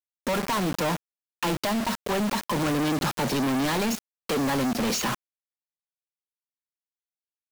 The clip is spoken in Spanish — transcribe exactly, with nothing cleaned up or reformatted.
Por tanto, hay tantas cuentas como elementos patrimoniales tenga la empresa.